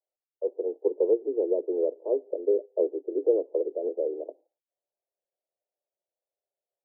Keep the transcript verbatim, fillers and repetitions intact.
Els transportadors bisellats universals també els utilitzen els fabricants d'eines.